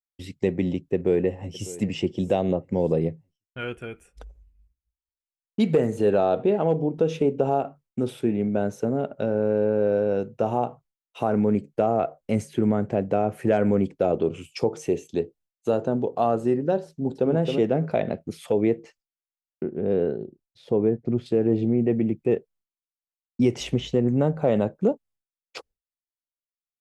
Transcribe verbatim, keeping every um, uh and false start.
müzikle birlikte böyle hisli bir şekilde anlatma olayı. Evet, evet. Bir benzeri abi ama burada şey daha nasıl söyleyeyim ben sana eee, daha harmonik, daha enstrümantal, daha filarmonik daha doğrusu çok sesli. Zaten bu Azeriler muhtemelen Muhtemelen şeyden kaynaklı. Sovyet eee, Sovyet Rusya rejimiyle birlikte yetişmişlerinden kaynaklı